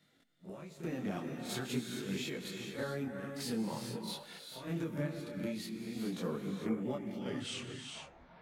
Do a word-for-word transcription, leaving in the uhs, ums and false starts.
Why stand out searching for ships, comparing necks and muscles? Find the best B C inventory in one place.